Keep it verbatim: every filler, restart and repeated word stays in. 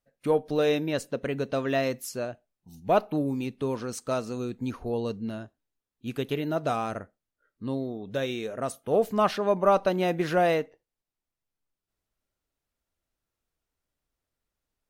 Теплое место приготовляется. В Батуми тоже, сказывают, не холодно. Екатеринодар. Ну, да и Ростов нашего брата не обижает.